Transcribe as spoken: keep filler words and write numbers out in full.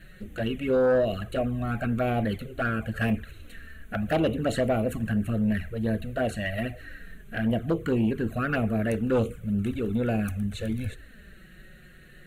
cái video ở trong Canva để chúng ta thực hành. Bằng cách là chúng ta sẽ vào cái phần thành phần này. Bây giờ chúng ta sẽ à, nhập bất kỳ cái từ khóa nào vào đây cũng được. Mình ví dụ như là mình sẽ